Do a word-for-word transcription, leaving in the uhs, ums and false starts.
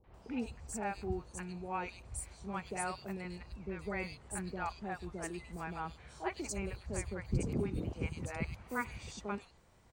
pink, purples and white for myself, and then the red and dark purple jelly for my mum. I think they look so pretty. It's winter here today. Fresh bunch